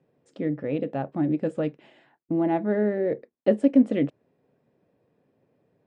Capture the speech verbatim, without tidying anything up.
You're great at that point because, like, whenever it's, like, considered